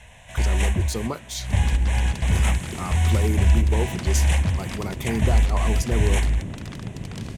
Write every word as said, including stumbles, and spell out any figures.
because I loved it so much. I, I played and beat both, and just like when I came back, I, I was never